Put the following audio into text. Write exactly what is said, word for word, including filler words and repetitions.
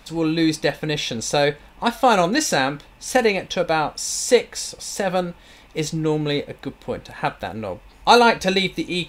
will lose definition. So I find on this amp, setting it to about six or seven is normally a good point to have that knob. I like to leave the E